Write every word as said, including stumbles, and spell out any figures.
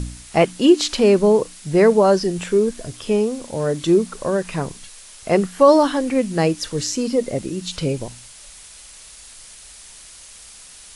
At each table there was in truth a king or a duke or a count, and full a hundred knights were seated at each table.